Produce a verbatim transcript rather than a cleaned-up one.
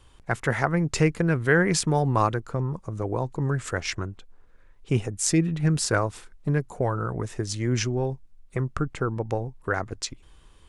After having taken a very small modicum of the welcome refreshment, he had seated himself in a corner with his usual imperturbable gravity.